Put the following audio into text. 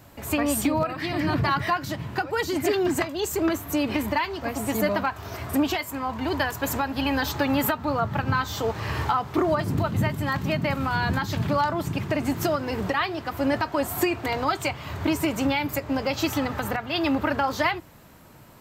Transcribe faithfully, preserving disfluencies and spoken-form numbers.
Ксения Спасибо. Георгиевна, да, как же, какой же день независимости без драников, Спасибо. без этого замечательного блюда. Спасибо, Ангелина, что не забыла про нашу а, просьбу. Обязательно отведаем а, наших белорусских традиционных драников. И на такой сытной ноте присоединяемся к многочисленным поздравлениям. Мы продолжаем.